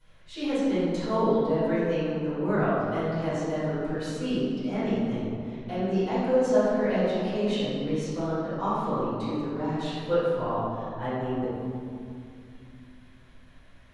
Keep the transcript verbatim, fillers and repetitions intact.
She has been told everything in the world and has never perceived anything, and the echoes of her education respond awfully to the rash footfall. I mean the